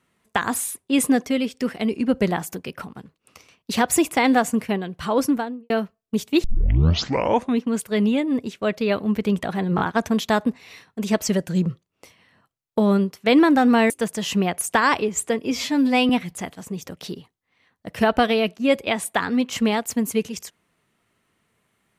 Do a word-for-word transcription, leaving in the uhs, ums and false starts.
Das ist natürlich durch eine Überbelastung gekommen. Ich habe es nicht sein lassen können. Pausen waren mir nicht wichtig. Ich muss laufen, ich muss trainieren. Ich wollte ja unbedingt auch einen Marathon starten und ich habe es übertrieben. Und wenn man dann mal, dass der Schmerz da ist, dann ist schon längere Zeit was nicht okay. Der Körper reagiert erst dann mit Schmerz, wenn es wirklich zu